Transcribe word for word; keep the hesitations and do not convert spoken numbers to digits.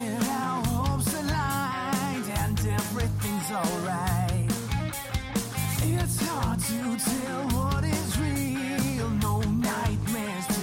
Our hopes aligned and everything's alright. It's hard to tell what is real, no nightmares.